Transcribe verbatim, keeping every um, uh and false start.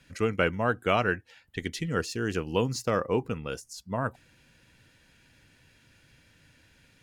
I'm joined by Mark Goddard to continue our series of Lone Star Open lists. Mark.